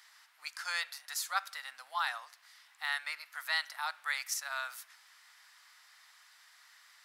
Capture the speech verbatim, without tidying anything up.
we could disrupt it in the wild and maybe prevent outbreaks of